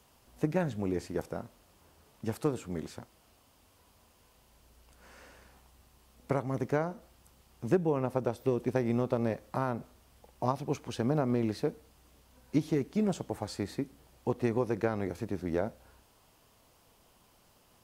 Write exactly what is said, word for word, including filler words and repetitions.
Δεν κάνεις μου λέει εσύ γι' αυτά. Γι' αυτό δεν σου μίλησα. Πραγματικά δεν μπορώ να φανταστώ τι θα γινόταν αν ο άνθρωπος που σε μένα μίλησε είχε εκείνος αποφασίσει ότι εγώ δεν κάνω για αυτή τη δουλειά